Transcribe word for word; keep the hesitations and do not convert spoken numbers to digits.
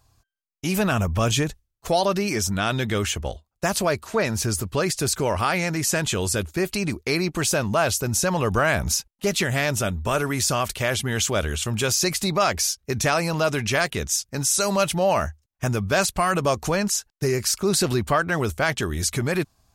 Even on a budget, quality is non-negotiable. That's why Quince is the place to score high-end essentials at fifty to eighty percent less than similar brands. Get your hands on buttery soft cashmere sweaters from just sixty bucks, Italian leather jackets, and so much more. And the best part about Quince, they exclusively partner with factories committed